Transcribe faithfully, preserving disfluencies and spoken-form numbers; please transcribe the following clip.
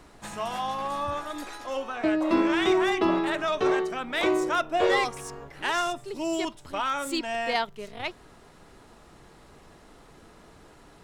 Zorn over het vrijheid en over het gemeenschappelijk erfgoed van... principe der gerecht...